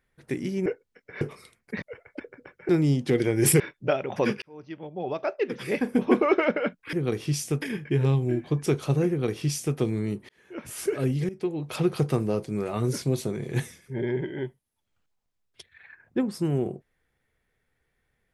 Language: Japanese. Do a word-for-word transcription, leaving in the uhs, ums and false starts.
ていいのにって言われたんですよ。なるほど。教授ももう分かってるんですね。だから必死だった。いや、もうこっちは課題だから必死だったのに、あ、意外と軽かったんだっていうので安心しましたね。へえ。でもその、